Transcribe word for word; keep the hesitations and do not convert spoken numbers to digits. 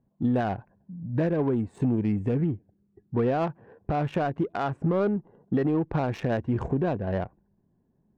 لە دەرەوەی سنووری زەوی، بۆیە پاشایەتی ئاسمان لە نێو پاشایەتی خودادایە.